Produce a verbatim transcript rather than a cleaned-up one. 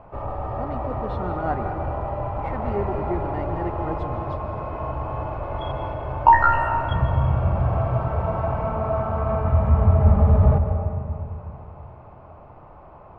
Let me put this on audio. You should be able to hear the magnetic resonance.